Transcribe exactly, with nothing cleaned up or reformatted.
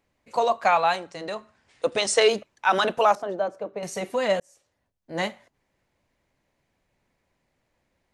colocar lá, entendeu? Eu pensei, a manipulação de dados que eu pensei foi essa, né?